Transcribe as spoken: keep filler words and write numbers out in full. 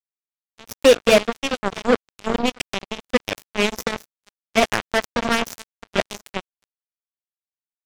So the ability to vote unique and different experiences that are customized to your interest.